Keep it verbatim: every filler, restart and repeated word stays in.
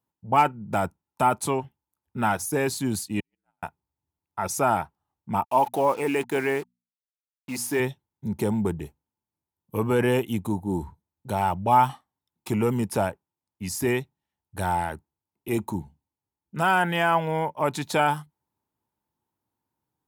gbadatatụ na Celsius iri na asaa ma ọ kụọ elekere ise nke mgbede. Obere ikuku ga-agba kilomita ise ga-eku. Naanị anwụ ọchịcha